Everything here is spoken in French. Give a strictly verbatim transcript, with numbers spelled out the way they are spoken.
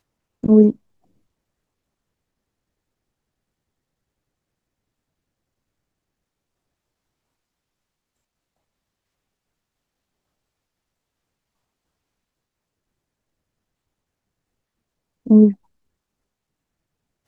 Oui, oui,